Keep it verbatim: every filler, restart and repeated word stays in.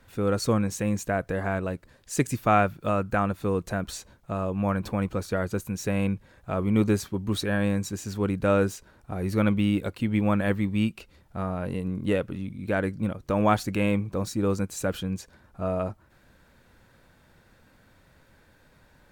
field. I saw an insane stat there, had like sixty-five uh, down the field attempts, uh, more than twenty plus yards. That's insane. Uh, we knew this with Bruce Arians. This is what he does. Uh, he's going to be a Q B one every week. Uh, and yeah, but you, you got to, you know, don't watch the game. Don't see those interceptions. Uh,